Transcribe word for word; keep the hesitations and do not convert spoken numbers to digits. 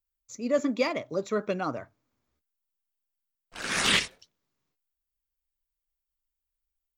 He doesn't get it. Let's rip another.